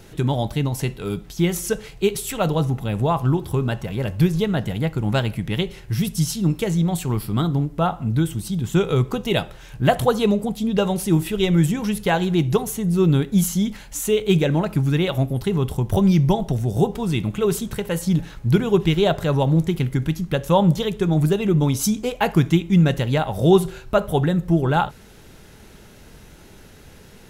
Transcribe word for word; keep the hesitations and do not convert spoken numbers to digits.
rentrer dans cette euh, pièce, et sur la droite vous pourrez voir l'autre matériel, la deuxième matériel que l'on va récupérer juste ici, donc quasiment sur le chemin, donc pas de souci de ce euh, côté là. La troisième, on continue d'avancer au fur et à mesure jusqu'à arriver dans cette zone ici, c'est également là que vous allez rencontrer votre premier banc pour vous reposer, donc là aussi très facile de le repérer après avoir monté quelques petites plateformes. Directement vous avez le banc ici et à côté une matéria rose, pas de problème pour la